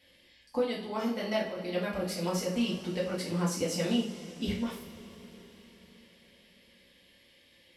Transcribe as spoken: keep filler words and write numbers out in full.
Coño, tú vas a entender porque yo me aproximo hacia ti, tú te aproximas así hacia mí. Y es más